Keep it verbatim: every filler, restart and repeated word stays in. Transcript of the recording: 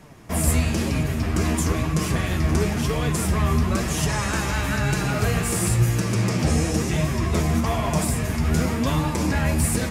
See, we drink and rejoice from the chalice, holding the cross, the long nights.